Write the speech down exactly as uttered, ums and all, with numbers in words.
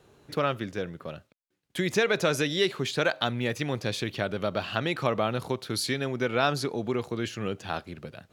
تو هم فیلتر میکنن. توییتر به تازگی یک هشدار امنیتی منتشر کرده و به همه کاربران خود توصیه نموده رمز عبور خودشون رو تغییر بدن.